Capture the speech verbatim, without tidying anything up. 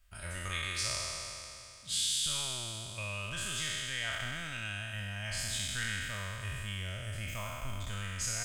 everybody's uh, so uh, this was yesterday afternoon, and I asked the Ukrainian fellow if he uh, if he thought Putin's going to sit